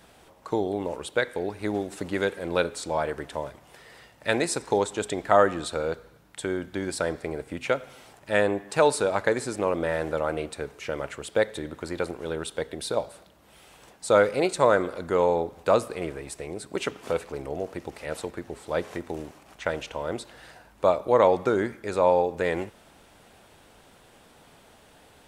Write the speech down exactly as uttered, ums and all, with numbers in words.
cool, not respectful, he will forgive it and let it slide every time. And this, of course, just encourages her to do the same thing in the future and tells her, okay, this is not a man that I need to show much respect to because he doesn't really respect himself. So anytime a girl does any of these things, which are perfectly normal, people cancel, people flake, people change times, but what I'll do is I'll then